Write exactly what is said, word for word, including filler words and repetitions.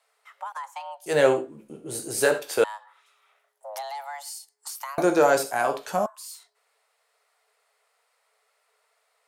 Well, I think, you know, Zept uh, delivers standardized outcomes